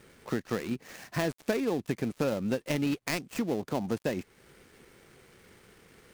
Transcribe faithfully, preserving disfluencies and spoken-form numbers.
Secretary has failed to confirm that any actual conversation